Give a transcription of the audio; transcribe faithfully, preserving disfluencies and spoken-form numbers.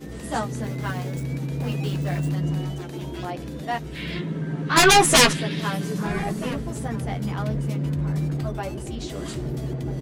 Self sometimes. We beat our sentiment like that. I myself sometimes admire a beautiful sunset in Alexander Park or by the seashore.